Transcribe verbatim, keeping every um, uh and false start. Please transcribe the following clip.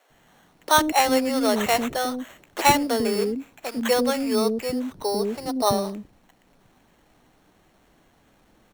Park Avenue Rochester, Chamberlain, and German European School, Singapore.